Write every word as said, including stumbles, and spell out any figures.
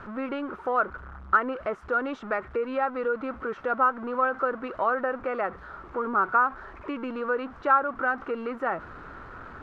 Weeding fork आनी Astonish bacteria विरोधी पृष्ठभाग निवळ करपी ऑर्डर केल्यात पूण म्हाका ती डिलिव्हरी चार उपरांत केल्ली जाय.